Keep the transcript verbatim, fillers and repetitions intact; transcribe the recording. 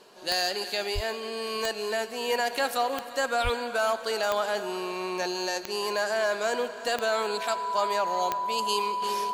ذلك بأن الذين كفروا اتبعوا الباطل وأن الذين آمنوا اتبعوا الحق من ربهم